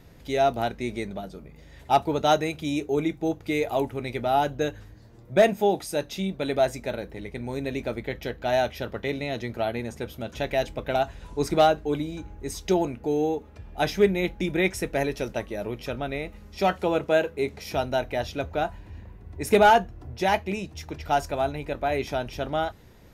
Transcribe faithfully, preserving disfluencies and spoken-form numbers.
किया भारतीय गेंदबाजों ने। आपको बता दें कि ओली पोप के आउट होने के बाद बेन फोक्स अच्छी बल्लेबाजी कर रहे थे, लेकिन मोइन अली का विकेट चटकाया अक्षर पटेल ने। अजिंक्य रहाणे ने स्लिप्स में अच्छा कैच पकड़ा। उसके बाद ओली स्टोन को अश्विन ने टी ब्रेक से पहले चलता किया। रोहित शर्मा ने शॉर्ट कवर पर एक शानदार कैच लपका। इसके बाद जैक लीच कुछ खास कमाल नहीं कर पाए। ईशांत शर्मा